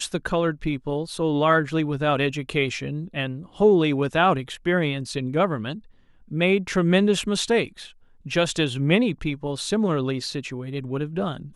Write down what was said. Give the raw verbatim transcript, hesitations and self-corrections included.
the colored people, so largely without education and wholly without experience in government, made tremendous mistakes, just as many people similarly situated would have done.